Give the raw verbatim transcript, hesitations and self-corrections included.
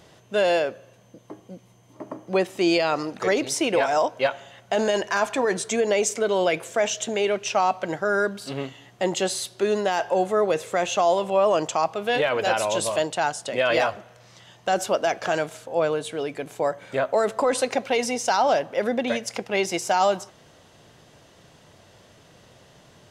the with the um, grapeseed yeah. oil. Yeah. And then afterwards, do a nice little like fresh tomato chop and herbs, mm-hmm. and just spoon that over with fresh olive oil on top of it. Yeah, with That's that just oil. fantastic. Yeah, yeah, yeah. That's what that kind of oil is really good for. Yeah. Or of course, a caprese salad. Everybody right. eats caprese salads.